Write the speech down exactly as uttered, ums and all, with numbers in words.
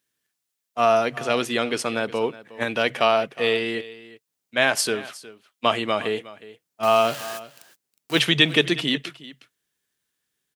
because uh, I was the youngest on that boat, and I caught a massive mahi-mahi, uh, which we didn't get to keep.